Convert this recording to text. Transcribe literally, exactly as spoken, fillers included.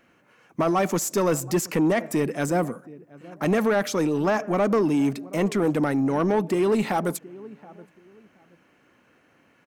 My life was still as disconnected as ever. I never actually let what I believed enter into my normal daily habits